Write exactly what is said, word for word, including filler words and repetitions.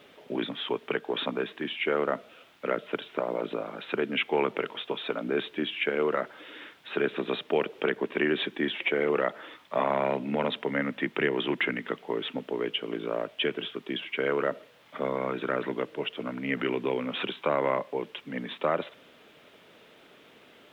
u iznosu od preko osamdeset tisuća eura, rast sredstava za srednje škole preko sto sedamdeset tisuća eura, sredstva za sport preko trideset tisuća eura, a moram spomenuti prijevoz učenika koji smo povećali za četiristo tisuća eura iz razloga pošto nam nije bilo dovoljno sredstava od ministarstva.